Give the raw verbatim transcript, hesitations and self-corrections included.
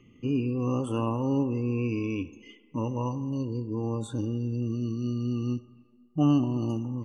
وصحبه وبارك وسلم.